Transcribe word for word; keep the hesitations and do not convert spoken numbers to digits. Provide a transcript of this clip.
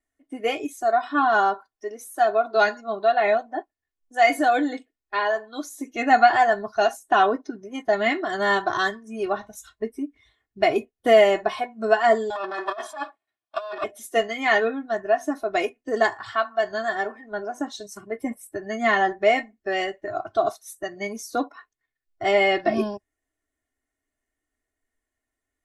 ابتدائي الصراحة كنت لسه برضو عندي موضوع العياط ده، بس عايزة اقولك على النص كده بقى لما خلاص اتعودت والدنيا تمام. انا بقى عندي واحدة صاحبتي بقيت آه، بحب بقى المدرسة. آه، بقت تستناني على باب المدرسة، فبقيت لا حابة ان انا اروح المدرسة عشان صاحبتي هتستناني على الباب، آه، ت- تقف تستناني الصبح. آه، بقيت. مم.